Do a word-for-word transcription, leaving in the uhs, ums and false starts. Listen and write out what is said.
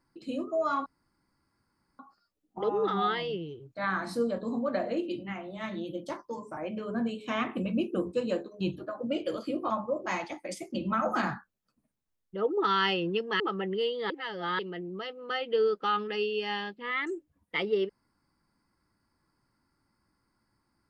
thiếu đúng không? Đúng ờ, rồi. Trà xưa giờ tôi không có để ý chuyện này nha. Vậy thì chắc tôi phải đưa nó đi khám thì mới biết được, chứ giờ tôi nhìn tôi đâu có biết được có thiếu không. Lúc bà chắc phải xét nghiệm máu à. Đúng rồi, nhưng mà mà mình nghi ngờ rồi thì mình mới mới đưa con đi khám. Tại vì